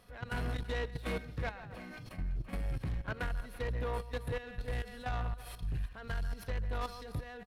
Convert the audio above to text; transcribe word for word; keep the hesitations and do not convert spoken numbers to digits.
And as the dead should cry. And as you set up yourself dreadlocks. And as you set up yourself